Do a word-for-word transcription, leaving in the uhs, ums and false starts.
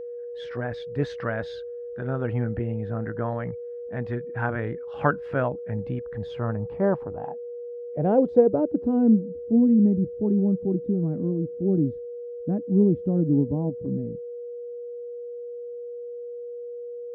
stress, distress that another human being is undergoing, and to have a heartfelt and deep concern and care for that. And I would say about the time forty, maybe forty-one, forty-two, in my early forties, that really started to evolve for me.